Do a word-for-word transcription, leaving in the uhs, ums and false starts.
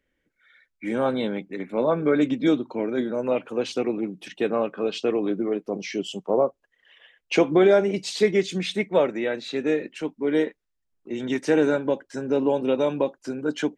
Yunan yemekleri falan böyle gidiyorduk orada. Yunan arkadaşlar oluyordu, Türkiye'den arkadaşlar oluyordu. Böyle tanışıyorsun falan. Çok böyle hani iç içe geçmişlik vardı. Yani şeyde çok böyle İngiltere'den baktığında, Londra'dan baktığında çok